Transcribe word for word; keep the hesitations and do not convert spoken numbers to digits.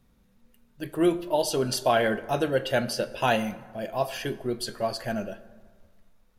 The group also inspired other attempts at pieing by offshoot groups across Canada.